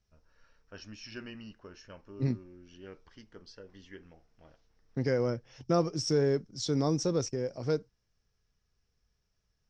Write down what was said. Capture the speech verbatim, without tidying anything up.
Enfin, je m'y suis jamais mis, quoi. Je suis un peu. Hmm. euh, J'ai appris comme ça visuellement. Ouais. Ok, ouais. Non, c'est, je te demande ça parce que, en fait,